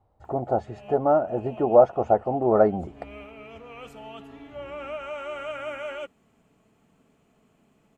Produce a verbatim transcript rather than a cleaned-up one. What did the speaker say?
Hezkuntza sistema ez ditugu asko sakondu oraindik.